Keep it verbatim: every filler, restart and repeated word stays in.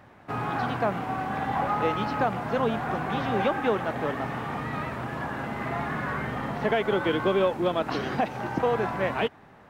いちじかん、えー、にじかんゼロいっぷんにじゅうよんびょうになっております。世界記録よりごびょう上回っております。はい、そうですね。はい。